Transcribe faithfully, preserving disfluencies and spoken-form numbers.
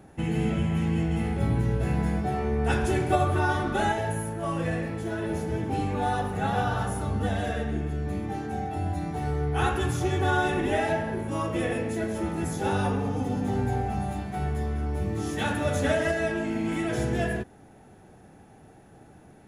Tak cię kocham bez pojęcia, już ty mi ławka sądleni. A ty trzymaj mnie w objęciach wśród wystrzałów. Światło cieni i rozświetla.